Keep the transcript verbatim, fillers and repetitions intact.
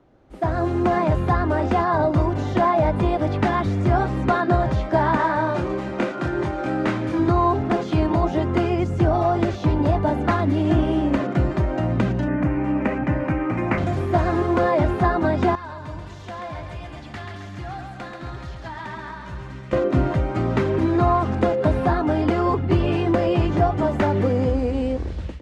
Самая-самая лучшая девочка ждет звоночка. Ну почему же ты все еще не позвонишь? Самая-самая лучшая девочка ждет звоночка. Но кто-то самый любимый ее позабыл.